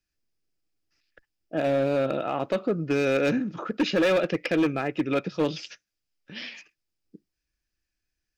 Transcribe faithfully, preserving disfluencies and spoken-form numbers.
آآ أعتقد ما كنتش هالاقي وقت أتكلّم معاكِ دلوقتي خالص.